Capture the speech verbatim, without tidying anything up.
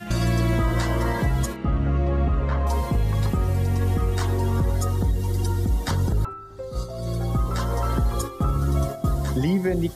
Liebe in die